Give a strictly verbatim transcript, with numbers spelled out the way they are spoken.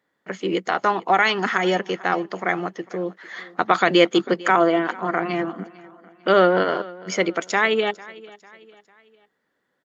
interview kita atau orang yang nge-hire kita untuk remote itu, apakah dia tipikal ya orang yang uh, bisa dipercaya.